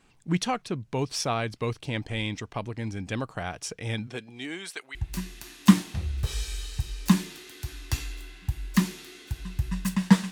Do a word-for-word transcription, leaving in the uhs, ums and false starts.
We talked to both sides, both campaigns, Republicans and Democrats, and the news that we...